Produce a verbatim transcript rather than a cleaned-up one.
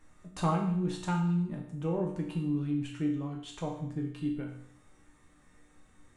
At the time, he was standing at the door of the King William Street Lodge talking to the keeper.